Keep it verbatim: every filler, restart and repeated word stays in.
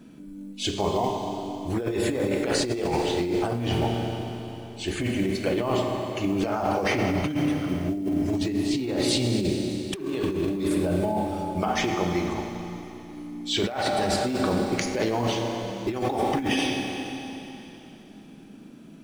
Cependant, vous l'avez fait avec persévérance et amusement. Ce fut une expérience qui vous a rapproché du but que vous, vous étiez assigné, tenir debout et finalement marcher comme des grands. Cela s'est inscrit comme expérience et encore plus